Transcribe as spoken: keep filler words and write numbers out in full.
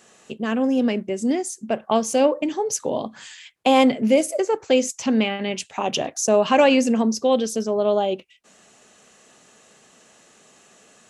not only in my business, but also in homeschool. And this is a place to manage projects. So how do I use in homeschool? Just as a little like